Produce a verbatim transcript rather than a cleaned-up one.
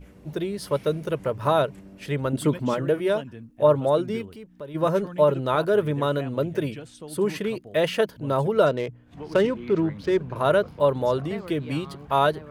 मंत्री स्वतंत्र प्रभार श्री मनसुख मांडविया और मालदीव की परिवहन और नागर विमानन मंत्री सुश्री एशथ नाहुला ने संयुक्त रूप से भारत और मालदीव के बीच आज